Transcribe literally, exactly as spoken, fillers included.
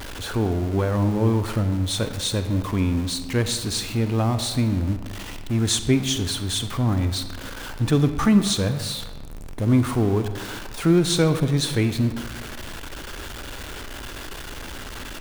at hall, where on royal thrones sat the seven queens. Dressed as he had last seen them, he was speechless with surprise, until the princess, coming forward, threw herself at his feet and